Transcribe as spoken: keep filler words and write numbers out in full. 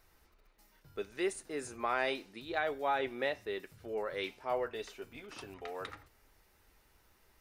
But this is my D I Y method for a power distribution board.